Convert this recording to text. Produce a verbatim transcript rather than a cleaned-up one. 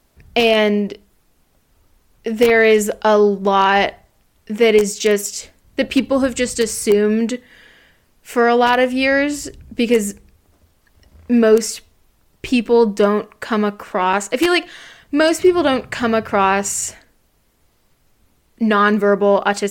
And there is a lot that is just, that people have just assumed for a lot of years, because most people don't come across, I feel like most people don't come across nonverbal autistic